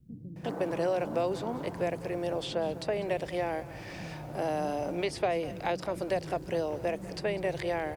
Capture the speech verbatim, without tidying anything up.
Ik ben er heel erg boos om. Ik werk er inmiddels uh, tweeëndertig jaar. Uh, mits wij uitgaan van dertig april werk ik tweeëndertig jaar.